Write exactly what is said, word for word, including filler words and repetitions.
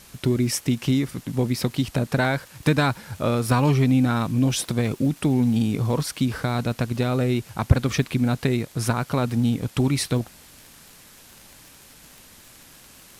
turistiky vo Vysokých Tatrách, teda založený na množstve útulní, horských chád a tak ďalej a predovšetkým na tej základni turistov.